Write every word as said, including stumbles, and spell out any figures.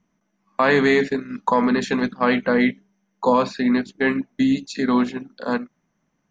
High waves in combination with high tide cause significant beach erosion and